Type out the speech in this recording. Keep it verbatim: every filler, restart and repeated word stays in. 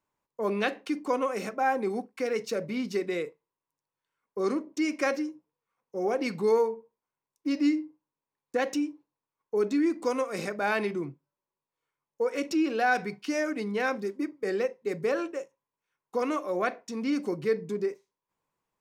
o ŋakki kono e heɓani wukkere cabije ɗe. O rutti kadi o waɗi goo ɗiɗi tati o diwi kono e heɓani ɗum. O eti laabi kewɗi nyamde ɓiɓɓe leɗɗe belɗe kono o wattindi ko geddude.